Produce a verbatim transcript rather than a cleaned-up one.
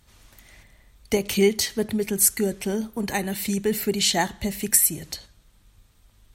Der Kilt wird mittels Gürtel und einer Fibel für die Schärpe fixiert.